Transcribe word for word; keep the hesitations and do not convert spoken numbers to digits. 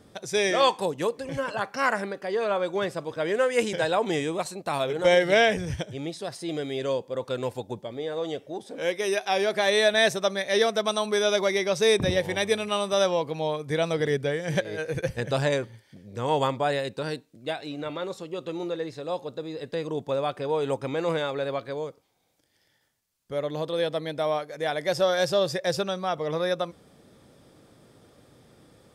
Sí. Loco, yo tengo una, la cara se me cayó de la vergüenza porque había una viejita al lado mío, yo iba sentado, había una viejita, y me hizo así, me miró, pero que no fue culpa mía, doña, excusa. Es que yo, yo caí en eso también. Ellos te mandan un video de cualquier cosita y al final tienen una nota de voz como tirando gritos. Sí. Entonces, no, van varias, entonces ya, y nada más no soy yo, todo el mundo le dice, loco, este, este grupo de basquetbol, lo que menos se hable de basquetbol. Pero los otros días también estaba, dígale que eso, eso, eso no es más, porque los otros días también...